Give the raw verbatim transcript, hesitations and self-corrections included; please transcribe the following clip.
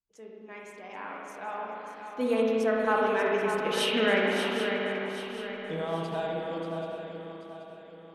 It's a nice day out, so the Yankees are probably my biggest issue right now.